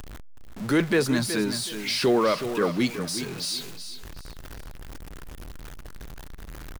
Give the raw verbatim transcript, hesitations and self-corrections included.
Good businesses shore up their weaknesses.